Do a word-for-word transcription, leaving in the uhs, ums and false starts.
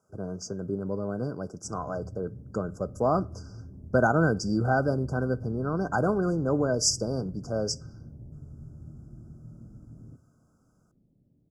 parents shouldn't have been able to win it. Like, it's not like they're going flip-flop. But I don't know, do you have any kind of opinion on it? I don't really know where I stand because